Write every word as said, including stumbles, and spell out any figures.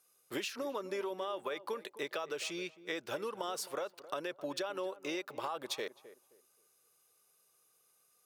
વિષ્ણુ મંદિરોમાં વૈકુંઠ એકાદશી એ ધનુર્માસ વ્રત અને પૂજાનો એક ભાગ છે.